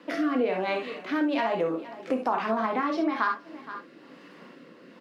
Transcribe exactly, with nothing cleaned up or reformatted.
ค่ะเดี๋ยวยังไงถ้ามีอะไรเดี๋ยวติดต่อทางไลน์ได้ใช่ไหมคะ